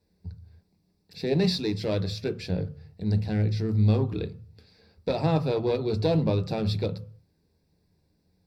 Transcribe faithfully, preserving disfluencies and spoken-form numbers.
She initially tried a strip show in the character of Mowgli, but half her work was done by the time she got to